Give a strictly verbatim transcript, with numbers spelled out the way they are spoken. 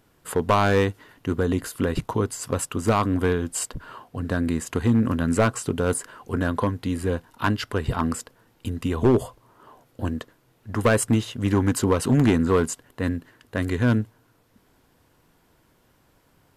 vorbei, du überlegst vielleicht kurz, was du sagen willst und dann gehst du hin und dann sagst du das und dann kommt diese Ansprechangst in dir hoch und du weißt nicht, wie du mit sowas umgehen sollst, denn dein Gehirn